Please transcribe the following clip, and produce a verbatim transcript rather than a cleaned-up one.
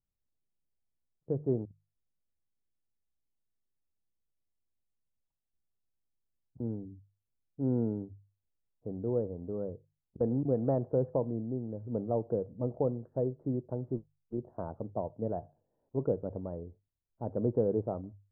ก็จริงอืมอืม เห็นด้วยเห็นด้วยเหมือนเหมือน man search for meaning นะเหมือนเราเกิดบางคนใช้ชีวิตทั้งชีวิตหาคำตอบเนี่ยแหละว่าเกิดมาทำไมอาจจะไม่เจอด้วยซ้ำ